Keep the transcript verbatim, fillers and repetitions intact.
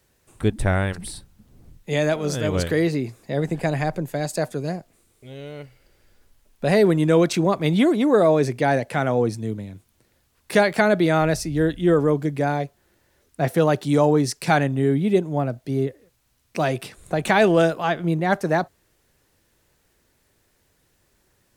Good times. Yeah, that was anyway. that was crazy. Everything kind of happened fast after that. Yeah. But hey, when you know what you want, man, you you were always a guy that kind of always knew, man. Kind of be honest, you're you're a real good guy. I feel like you always kind of knew. You didn't want to be like like I. I mean, after that.